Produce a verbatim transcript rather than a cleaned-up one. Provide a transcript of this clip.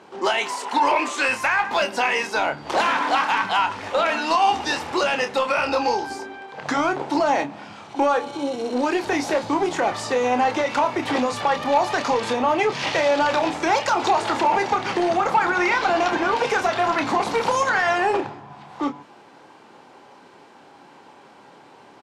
Like scrumptious appetizer! I love this planet of animals! Good plan. But what if they set booby traps and I get caught between those spiked walls that close in on you and I don't think I'm claustrophobic, but what if I really am and I never knew because I've never been crossed before and...